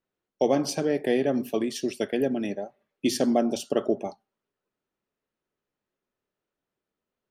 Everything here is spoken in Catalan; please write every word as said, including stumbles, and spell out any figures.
O van saber que érem feliços d'aquella manera i se'n van despreocupar.